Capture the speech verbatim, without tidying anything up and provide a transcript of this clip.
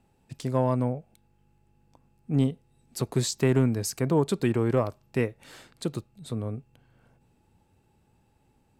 駅側のに属しているんですけど、ちょっといろいろあって、ちょっとその